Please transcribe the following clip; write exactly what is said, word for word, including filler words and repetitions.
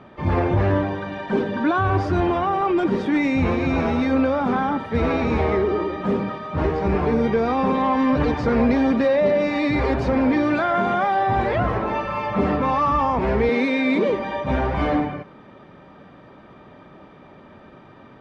Blossom on the tree, you know how I feel. It's a new dawn, it's a new day, it's a new life for me.